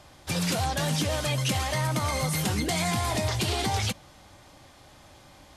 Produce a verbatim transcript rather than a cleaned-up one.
この夢からもう覚めないで